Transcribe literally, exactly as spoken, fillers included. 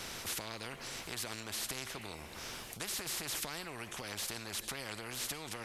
Father is unmistakable. This is his final request in this prayer. There is still verse